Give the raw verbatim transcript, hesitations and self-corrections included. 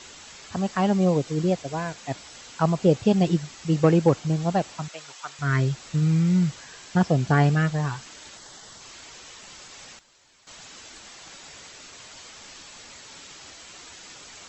ทำคล้ายๆโรมิโอกับจูเลียตแต่ว่าแบบเอามาเปรียบเทียบในอีกอีกบริบทหนึ่งว่าแบบความเป็นกับความตายอืมน่าสนใจมากเลยค่ะ